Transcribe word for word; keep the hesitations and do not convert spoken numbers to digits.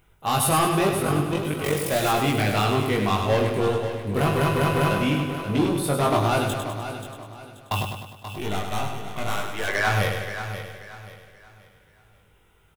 आसाम में ब्रह्मपुत्र के सैलाबी मैदानों के माहौल को ब्रह्मपुत्री नीम सदाबहार इलाका करार दिया गया है।